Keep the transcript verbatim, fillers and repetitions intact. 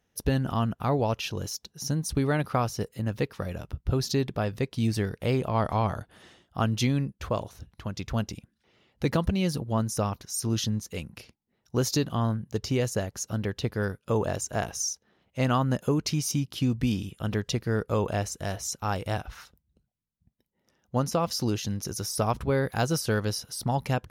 It's been on our watch list since we ran across it in a Vic write-up posted by Vic user A R R on June twelfth, twenty twenty. The company is OneSoft Solutions, Incorporated, listed on the T S X under ticker O S S, and on the O T C Q B under ticker O S S I F. OneSoft Solutions is a software as a service small cap